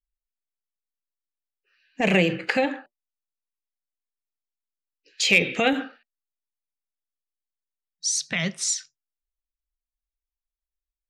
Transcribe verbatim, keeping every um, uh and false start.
Рибка, чипа, спец,